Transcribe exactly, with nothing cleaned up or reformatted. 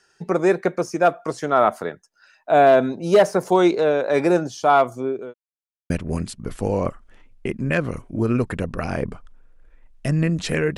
perder capacidade de pressionar à frente. Um, e essa foi uh, a grande chave. Met once before, it never will look at a bribe. And then charity